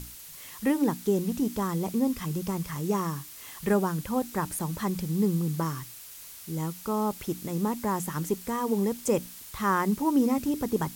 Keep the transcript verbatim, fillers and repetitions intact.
เรื่องหลักเกณฑ์วิธีการและเงื่อนไขในการขายยาระวังโทษปรับ สองพัน ถึง หนึ่งหมื่น บาทแล้วก็ผิดในมาตราสามสิบเก้าวงเล็บเจ็ดฐานผู้มีหน้าที่ปฏิบัติ